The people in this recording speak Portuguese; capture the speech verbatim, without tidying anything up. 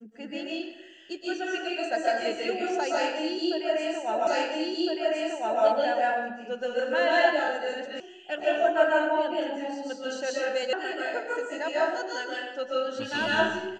um bocadinho, e depois eu fico a pensar, quer dizer, eu saio daqui, parece que eu além dela, tipo, toda vermelha, toda das a roupa normalmente eu uso uma t-shirt velha, não é? Para me sentir à vontade, não é? Estou no ginásio,